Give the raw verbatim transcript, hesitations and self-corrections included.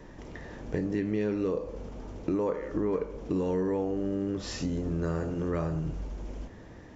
Bendemeer Lloyd Road Lorong Sinaran